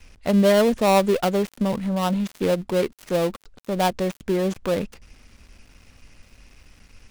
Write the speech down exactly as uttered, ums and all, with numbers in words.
And therewithal the others smote him on his shield great strokes, so that their spears brake.